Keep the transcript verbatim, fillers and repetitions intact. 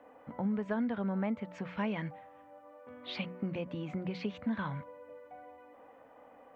Um besondere Momente zu feiern, schenken wir diesen Geschichten Raum.